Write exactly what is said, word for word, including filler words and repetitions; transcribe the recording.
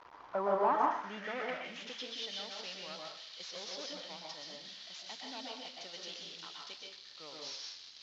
A robust legal and institutional framework is also important as economic activity in the Arctic grows.